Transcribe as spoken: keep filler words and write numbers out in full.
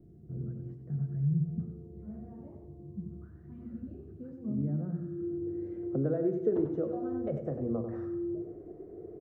Cuando la he visto he dicho, esta es mi moca.